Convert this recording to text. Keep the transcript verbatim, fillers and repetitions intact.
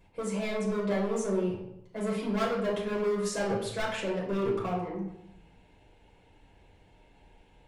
His hands moved uneasily, as if he wanted them to remove some obstruction that weighed upon him.